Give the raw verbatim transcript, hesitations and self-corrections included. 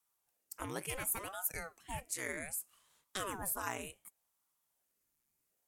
I'm looking at some of those pictures, and it was like,